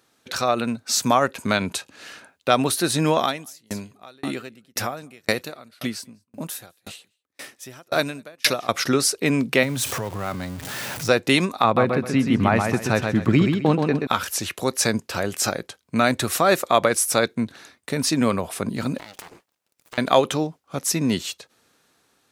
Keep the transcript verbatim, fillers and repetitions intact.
neutralen Smartment. Da musste sie nur einziehen, alle ihre digitalen Geräte anschließen und fertig. Sie hat einen Bachelorabschluss in Games Programming. Seitdem arbeitet sie die meiste Zeit hybrid und in achtzig Prozent Teilzeit. nine to five Arbeitszeiten kennt sie nur noch von ihren Eltern. Ein Auto hat sie nicht.